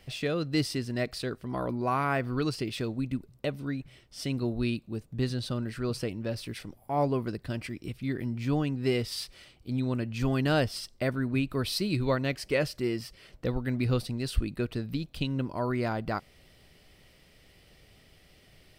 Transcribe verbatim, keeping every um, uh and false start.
show. This is an excerpt from our live real estate show we do every single week with business owners, real estate investors from all over the country. If you're enjoying this and you want to join us every week or see who our next guest is that we're going to be hosting this week, go to the kingdom R E I dot com.